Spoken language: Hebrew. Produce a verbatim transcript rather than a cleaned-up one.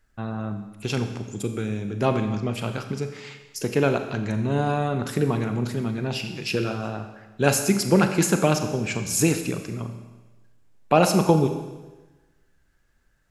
יש לנו פה קבוצות בדאבלים, אז מה אפשר לקחת מזה? נסתכל על ההגנה, נתחיל עם ההגנה, בואו נתחיל עם ההגנה של הלאסט-סיקס, בואו נקריס את פלאס מקום ראשון, זה הפתיע אותי מאוד. פלאס מקום